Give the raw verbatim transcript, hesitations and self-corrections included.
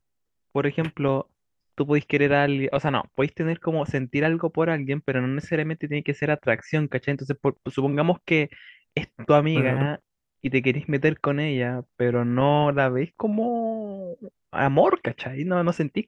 Por ejemplo, tú podés querer a alguien, o sea, no, podéis tener como sentir algo por alguien, pero no necesariamente tiene que ser atracción, ¿cachai? Entonces, por- supongamos que es tu Claro. amiga y te querés meter con ella, pero no la ves como amor, ¿cachai? No, no sentís